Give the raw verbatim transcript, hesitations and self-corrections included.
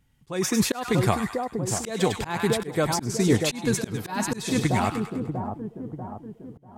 Place in shopping cart. Schedule package pickups and see your cheapest and fastest shipping option.